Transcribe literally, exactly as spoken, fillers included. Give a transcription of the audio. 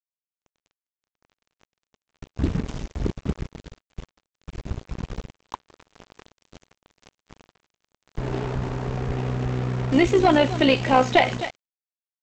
And this is one of Philippe Carl's tricks.